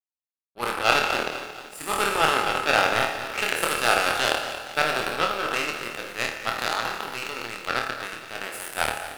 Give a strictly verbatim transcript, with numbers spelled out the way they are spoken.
ஒரு காலத்தில் சிவபெருமானின் பக்தராக கிருஷ்ணராஜா தனது உணவு வைத்தியத்தை தவிர மற்ற அனைத்து தெய்வங்களின் வழக்கத்தையும் தரிசித்தார்.